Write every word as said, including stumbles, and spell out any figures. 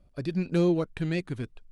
I didn't know what to make of it.